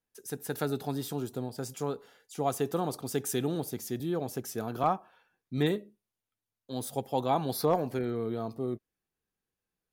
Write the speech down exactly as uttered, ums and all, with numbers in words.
cette, cette phase de transition, justement. Ça, c'est toujours, c'est toujours assez étonnant parce qu'on sait que c'est long, on sait que c'est dur, on sait que c'est ingrat, mais on se reprogramme, on sort, on fait euh, un peu